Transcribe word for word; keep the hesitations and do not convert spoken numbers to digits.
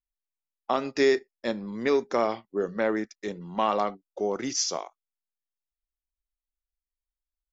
Ante and Milka were married in Mala Gorica.